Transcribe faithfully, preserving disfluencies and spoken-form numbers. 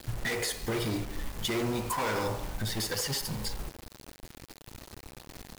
ex-Brady Jamie Coyle as his assistant.